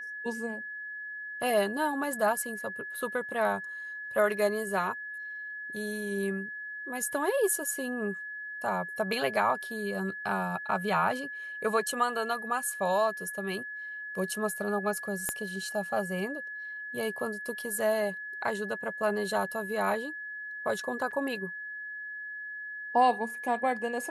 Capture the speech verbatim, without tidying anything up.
usa é, não, mas dá sim, só pra super pra pra organizar. E mas então é isso, assim, tá tá bem legal aqui a a a viagem. Eu vou te mandando algumas fotos também, vou te mostrando algumas coisas que a gente tá fazendo. E aí, quando tu quiser ajuda pra planejar a tua viagem, pode contar comigo. Ó, vou ficar aguardando essa